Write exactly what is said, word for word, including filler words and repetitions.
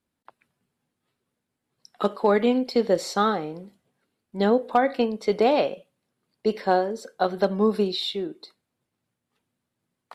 According to the sign, no parking today because of the movie shoot.